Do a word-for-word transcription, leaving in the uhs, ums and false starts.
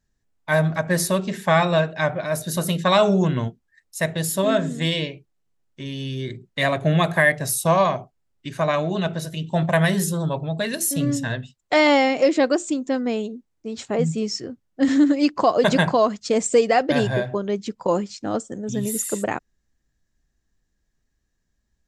A, a pessoa que fala, a- as pessoas têm que falar Uno. Se a pessoa Uhum. vê e ela com uma carta só e falar Uno, a pessoa tem que comprar mais uma, alguma coisa assim, Hum, sabe? é, eu jogo assim também. A gente faz isso. E co- de corte, essa aí dá briga Aham. quando é de corte. Nossa, meus amigos ficam Isso. bravos.